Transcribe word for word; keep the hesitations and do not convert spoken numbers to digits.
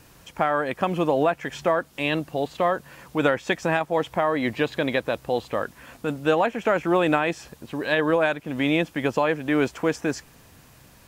Power. It comes with electric start and pull start. With our six and a half horsepower, you're just going to get that pull start. The, the electric start is really nice. It's a real added convenience because all you have to do is twist this